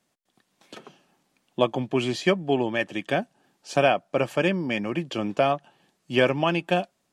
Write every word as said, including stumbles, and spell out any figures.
La composició volumètrica serà preferentment horitzontal i harmònica